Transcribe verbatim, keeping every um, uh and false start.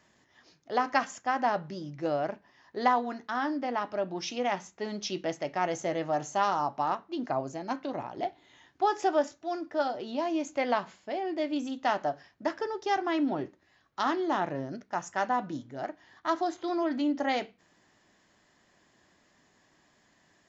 La cascada Bigger, la un an de la prăbușirea stâncii peste care se revărsa apa, din cauze naturale, pot să vă spun că ea este la fel de vizitată, dacă nu chiar mai mult. An la rând, cascada Bigger a fost unul dintre